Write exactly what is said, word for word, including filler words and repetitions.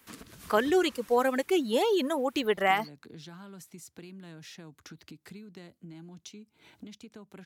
கல்லூரிக்கு போறவனுக்கு ஏன் இன்னும் ஊட்டி விடுற?